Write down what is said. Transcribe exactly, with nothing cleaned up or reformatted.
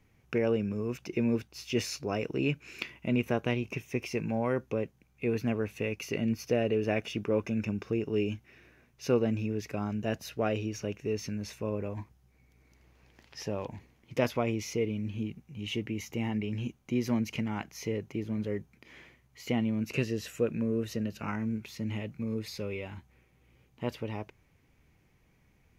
barely moved. It moved just slightly, and he thought that he could fix it more, but it was never fixed. Instead, it was actually broken completely. So then he was gone. That's why he's like this in this photo. So that's why he's sitting. He he should be standing. He, these ones cannot sit. These ones are standing ones because his foot moves and his arms and head moves. So yeah, that's what happened.